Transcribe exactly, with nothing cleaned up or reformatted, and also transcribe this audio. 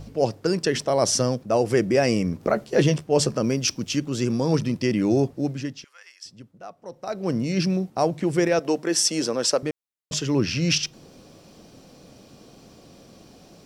Importante a instalação da U V B A M, para que a gente possa também discutir com os irmãos do interior. O objetivo é esse, de dar protagonismo ao que o vereador precisa. Nós sabemos nossas logísticas,